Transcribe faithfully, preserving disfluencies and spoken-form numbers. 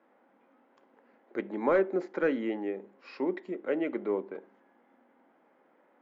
Поднимает настроение, шутки, анекдоты.